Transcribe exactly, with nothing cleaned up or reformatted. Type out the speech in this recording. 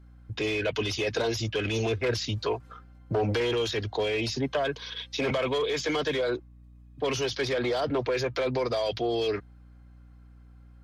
de la Policía de Tránsito, el mismo Ejército, bomberos, el C O E distrital. Sin embargo, este material, por su especialidad, no puede ser transbordado por